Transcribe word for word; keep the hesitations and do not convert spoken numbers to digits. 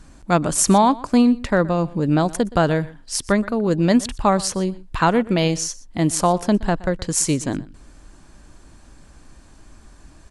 Rub a small, clean turbot with melted butter, sprinkle with minced parsley, powdered mace, and salt and pepper to season.